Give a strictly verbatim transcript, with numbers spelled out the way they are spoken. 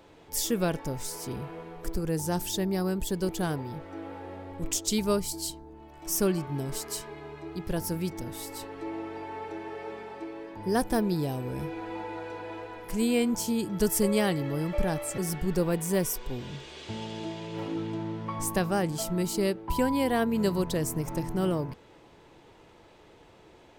Trzy wartości, które zawsze miałem przed oczami: uczciwość, solidność i pracowitość. Lata mijały. Klienci doceniali moją pracę, zbudować zespół. Stawaliśmy się pionierami nowoczesnych technologii.